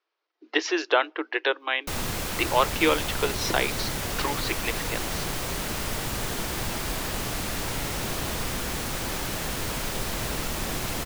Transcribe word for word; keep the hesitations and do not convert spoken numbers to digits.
This is done to determine the archaeological site's true significance.